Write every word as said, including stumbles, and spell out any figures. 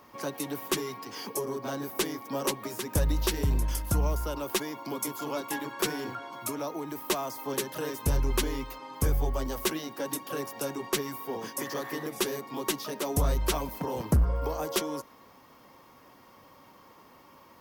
tlati le flete o rona le faith maro busy ka di chain so ha sana faith mo ke tsoga ke di pain dola o le fast for the tracks that you make pay for banya free ka di tracks that you pay for ke twa ke le back mo ke check where I come from but I choose